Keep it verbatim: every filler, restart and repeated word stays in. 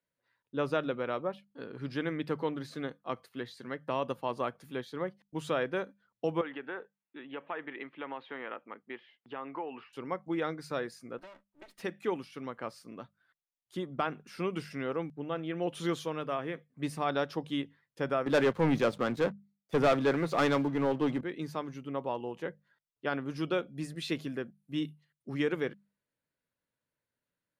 Lazerle beraber, eee, hücrenin mitokondrisini aktifleştirmek, daha da fazla aktifleştirmek, bu sayede o bölgede, eee, yapay bir inflamasyon yaratmak, bir yangı oluşturmak, bu yangı sayesinde de bir tepki oluşturmak aslında. Ki ben şunu düşünüyorum, bundan yirmi otuz yıl sonra dahi biz hâlâ çok iyi tedaviler yapamayacağız bence. Tedavilerimiz aynen bugün olduğu gibi insan vücuduna bağlı olacak. Yani vücuda biz bir şekilde bir uyarı verip